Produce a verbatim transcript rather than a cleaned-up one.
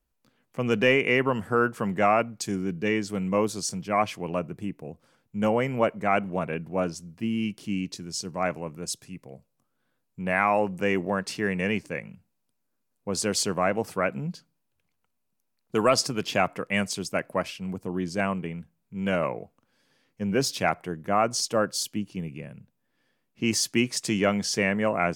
From the day Abram heard from God to the days when Moses and Joshua led the people, knowing what God wanted was the key to the survival of this people. Now they weren't hearing anything. Was their survival threatened? The rest of the chapter answers that question with a resounding no. In this chapter, God starts speaking again. He speaks to young Samuel as